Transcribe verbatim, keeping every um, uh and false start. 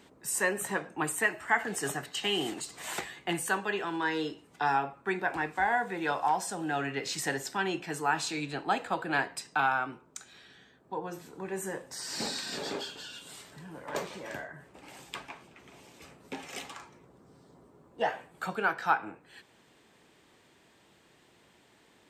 scents have, my scent preferences have changed. And somebody on my uh, Bring Back My Bar video also noted it. She said, it's funny because last year you didn't like coconut, um, what was, what is it? I have it right here. Yeah, coconut cotton.